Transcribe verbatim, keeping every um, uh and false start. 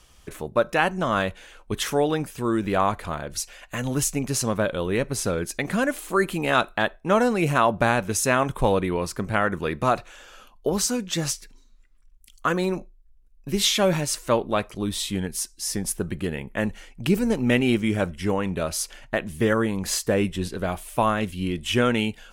But Dad and I were trawling through the archives and listening to some of our early episodes and kind of freaking out at not only how bad the sound quality was comparatively, but also just, I mean, this show has felt like Loose Units since the beginning. And given that many of you have joined us at varying stages of our five-year journey,